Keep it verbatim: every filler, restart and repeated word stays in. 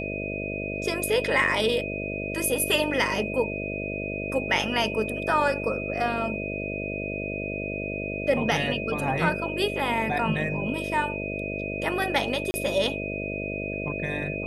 xem xét lại, tôi sẽ xem lại cuộc cuộc bạn này của chúng tôi, của uh, tình Ok, bạn này của tôi chúng tôi thấy không biết là bạn còn nên ổn hay không. Cảm ơn bạn đã chia sẻ. ok